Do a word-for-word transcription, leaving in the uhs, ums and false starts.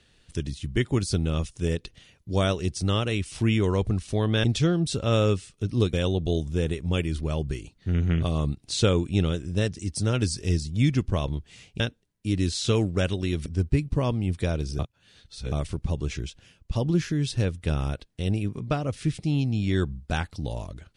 that is ubiquitous enough that while it's not a free or open format, in terms of look available, that it might as well be. Mm-hmm. Um, so you know that it's not as as huge a problem. It is so readily. The big problem you've got is that uh, for publishers, publishers have got any about a fifteen year backlog